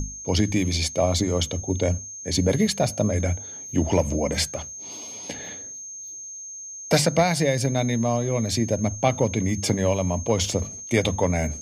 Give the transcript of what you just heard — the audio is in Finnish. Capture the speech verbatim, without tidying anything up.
positiivisista asioista, kuten esimerkiksi tästä meidän juhlavuodesta. Tässä pääsiäisenä niin mä oon iloinen siitä, että mä pakotin itseni olemaan poissa tietokoneen